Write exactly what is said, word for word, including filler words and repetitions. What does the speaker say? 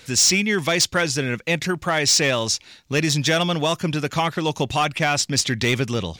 the Senior Vice President of Enterprise Sales. Ladies and gentlemen, welcome to the Conquer Local podcast, Mister David Little.